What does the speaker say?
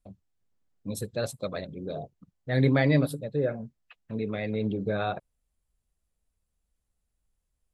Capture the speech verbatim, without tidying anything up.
Musik kita suka banyak juga. Yang dimainin maksudnya itu yang yang dimainin juga